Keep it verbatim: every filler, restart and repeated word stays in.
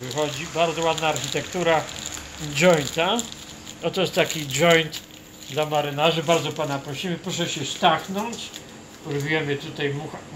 Wychodzi bardzo ładna architektura jointa. Oto jest taki joint dla marynarzy. Bardzo pana prosimy, proszę się stachnąć. Urwiemy tutaj mucha.